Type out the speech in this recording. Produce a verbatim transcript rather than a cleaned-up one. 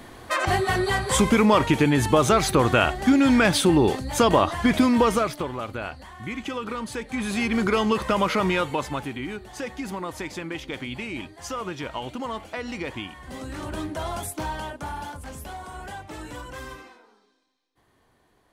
Supermarketiniz Bazar Store'da günün məhsulu. Sabah bütün Bazar Store'larda bir kilogram səkkiz yüz iyirmi qramlıq tamaşa miyad basmati düyü səkkiz manat səksən beş qəpik değil, sadəcə altı manat əlli qəpik. Buyurun dostlar.